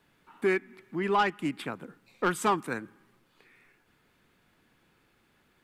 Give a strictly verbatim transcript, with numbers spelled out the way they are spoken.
that we like each other or something.